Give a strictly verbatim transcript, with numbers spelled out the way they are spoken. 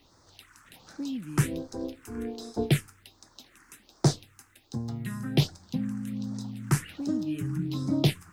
Preview. Preview.